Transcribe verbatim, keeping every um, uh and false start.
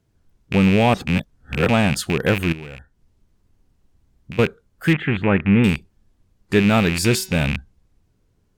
When watering, her plants were everywhere. But creatures like me did not exist then.